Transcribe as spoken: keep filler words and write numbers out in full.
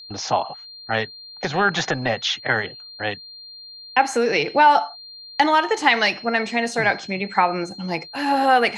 to solve, right? Because we're just a niche area, right? Absolutely. Well, and a lot of the time, like when I'm trying to sort out community problems, I'm like, oh, like